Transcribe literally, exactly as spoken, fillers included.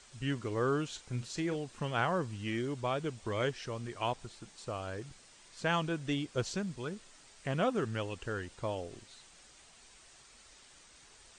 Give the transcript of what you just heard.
Buglers, concealed from our view by the brush on the opposite side, sounded the assembly and other military calls.